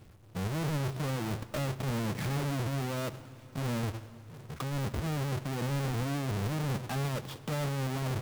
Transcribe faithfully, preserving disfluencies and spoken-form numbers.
And we're going to start with us and how you do that, you know, going to prison for a number of years, getting out, starting your life